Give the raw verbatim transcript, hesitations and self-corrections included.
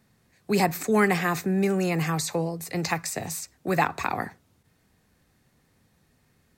We had four and a half million households in Texas without power.